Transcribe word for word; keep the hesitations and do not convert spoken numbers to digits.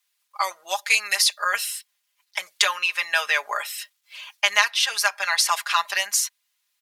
are walking this earth and don't even know their worth. And that shows up in our self-confidence.